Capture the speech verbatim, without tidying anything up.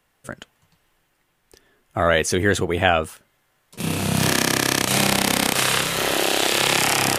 different. All right, so here's what we have.